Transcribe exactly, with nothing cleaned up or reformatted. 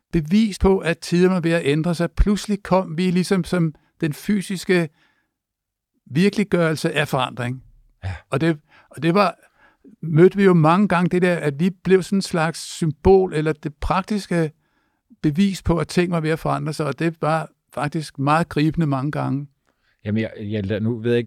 bevis på, at tiderne var ved at ændre sig. Pludselig kom vi ligesom som den fysiske virkeliggørelse af forandring. Ja. Og, det, og det var, mødte vi jo mange gange det der, at vi blev sådan en slags symbol, eller det praktiske bevis på, at ting var ved at forandre sig, og det var faktisk meget gribende mange gange. Jamen, jeg, jeg, nu ved jeg ikke,